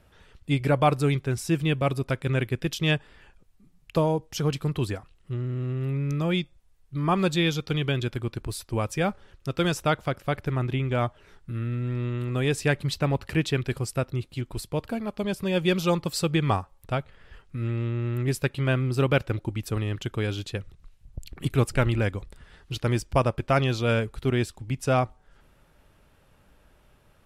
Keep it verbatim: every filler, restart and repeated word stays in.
i gra bardzo intensywnie, bardzo tak energetycznie, to przychodzi kontuzja. No i mam nadzieję, że to nie będzie tego typu sytuacja. Natomiast tak, fakt faktem Andringa no jest jakimś tam odkryciem tych ostatnich kilku spotkań, natomiast no ja wiem, że on to w sobie ma, tak? Jest taki mem z Robertem Kubicą, nie wiem, czy kojarzycie, i klockami Lego, że tam jest, pada pytanie, że który jest Kubica,